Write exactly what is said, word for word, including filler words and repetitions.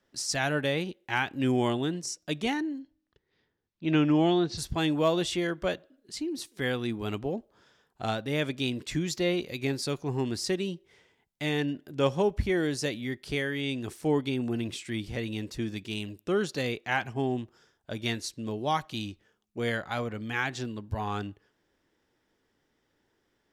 Saturday at New Orleans. Again, you know, New Orleans is playing well this year, but seems fairly winnable. Uh, they have a game Tuesday against Oklahoma City, and the hope here is that you're carrying a four-game winning streak heading into the game Thursday at home against Milwaukee, where I would imagine LeBron